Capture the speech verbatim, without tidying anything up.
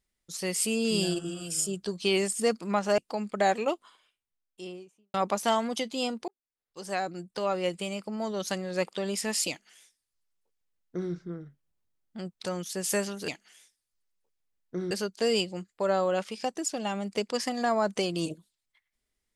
No sé si, si Claro. tú quieres de- más adelante comprarlo, eh, si no ha pasado mucho tiempo, o sea, todavía tiene como dos años de actualización. Ujú, Entonces, eso, sí, mm, eso te digo. Por ahora, fíjate solamente pues en la batería.